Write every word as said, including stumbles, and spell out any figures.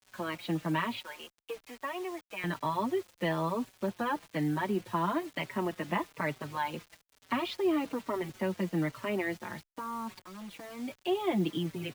collection from Ashley is designed to withstand all the spills, slip-ups, and muddy paws that come with the best parts of life. Ashley high-performance sofas and recliners are soft, on-trend, and easy to